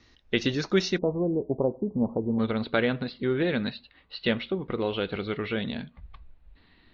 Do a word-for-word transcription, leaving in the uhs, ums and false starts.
Эти дискуссии позволили упрочить необходимую транспарентность и уверенность с тем, чтобы продолжать разоружение.